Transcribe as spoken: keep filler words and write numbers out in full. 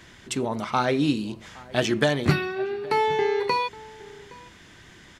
to on the high E as you're bending.